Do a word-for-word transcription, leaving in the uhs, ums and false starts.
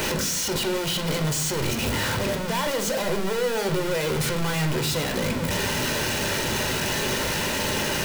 situation in the city. Like, that is a world away from my understanding.